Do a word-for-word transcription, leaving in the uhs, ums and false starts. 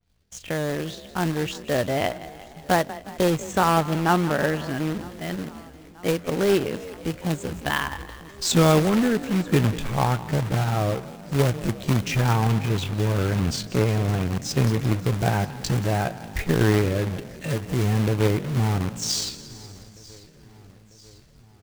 investors understood it, but they saw the numbers and, and they believed because of that. So I wonder if you could talk about what the key challenges were in scaling. Say if you go back to that period at the end of eight months.